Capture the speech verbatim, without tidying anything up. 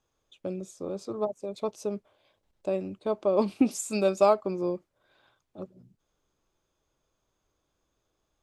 Ich meine, das so, weißt du, du hast ja trotzdem deinen Körper und es ist in deinem Sarg und so. Also,